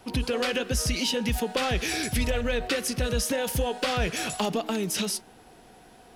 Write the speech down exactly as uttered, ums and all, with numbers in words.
Du der Rider bist, zieh ich an dir vorbei. Wie dein Rap, der zieht an der Snare vorbei. Aber eins hast